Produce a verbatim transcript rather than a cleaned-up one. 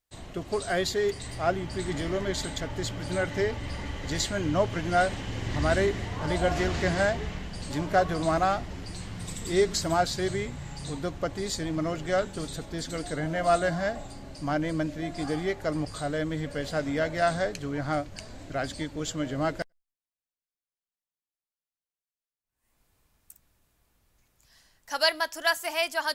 तो कुल ऐसे आल यूपी की जेलों में एक सौ छत्तीस प्रिजनर थे, जिसमें नौ प्रिजनर हमारे अलीगढ़ जेल के हैं, जिनका जुर्माना एक समाज सेवी उद्योगपति श्री मनोज गर्ग, जो छत्तीसगढ़ के रहने वाले हैं, माननीय मंत्री के जरिए कल मुख्यालय में ही पैसा दिया गया है, जो यहाँ राजकीय कोष में जमा कर। खबर मथुरा से है, जहां